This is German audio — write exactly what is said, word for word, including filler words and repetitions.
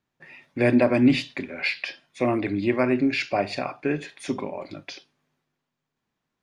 werden dabei nicht gelöscht, sondern dem jeweiligen Speicherabbild zugeordnet.